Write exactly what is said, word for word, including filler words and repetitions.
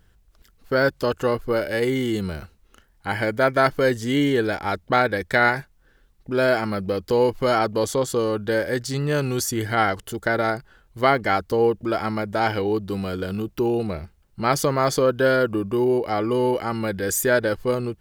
ƒe tɔtrɔƒe eye me. Ahedada ƒe dziyiyi le akpa ɖeka kple amegbetɔwo ƒe agbɔsɔsɔ ɖe edzi nye nu si ha tukaɖa va gatɔwo kple ame dahewo dome le nutowo me. Masɔmasɔ ɖe ɖoɖo alo ame ɖe sia ɖe ƒe